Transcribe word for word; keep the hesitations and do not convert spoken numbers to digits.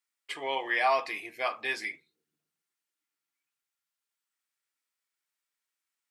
virtual reality, he felt dizzy.